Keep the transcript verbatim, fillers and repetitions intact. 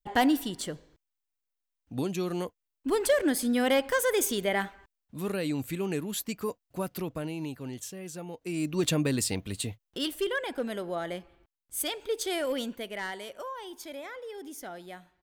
Panificio. Buongiorno. Buongiorno signore, cosa desidera? Vorrei un filone rustico, quattro panini con il sesamo e due ciambelle semplici. Il filone come lo vuole? Semplice o integrale? O ai cereali o di soia?